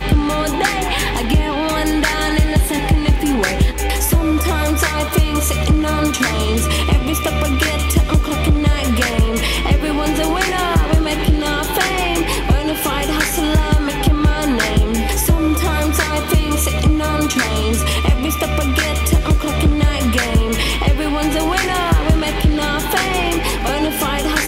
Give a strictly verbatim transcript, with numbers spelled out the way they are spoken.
More day, I get one down in a second if you wait. Sometimes I think sitting on trains. Every step I get to, I'm clocking that game. Everyone's a winner, we're making our fame. Bonafide hustler, making my name. Sometimes I think sitting on trains. Every step I get to, I'm clocking that game. Everyone's a winner, we're making our fame. Bonafide hustler.